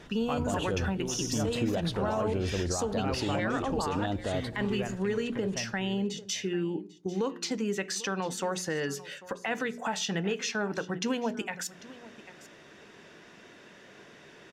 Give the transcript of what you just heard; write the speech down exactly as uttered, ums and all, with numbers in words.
beings that we're trying to keep safe and grow. So we care a lot, and we've really been trained to look to these external sources for every question and make sure that we're doing what the experts